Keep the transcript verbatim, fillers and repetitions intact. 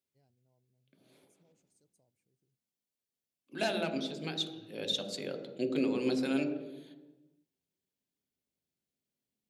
يعني نوعا ما يعني اسماء وشخصيات صعب شويتين. لا لا مش اسماء شخ- شخصيات، ممكن نقول مثلا